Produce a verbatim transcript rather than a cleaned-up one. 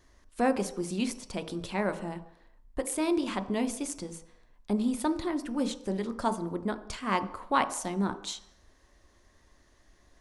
Fergus was used to taking care of her, but Sandy had no sisters, and he sometimes wished the little cousin would not tag quite so much.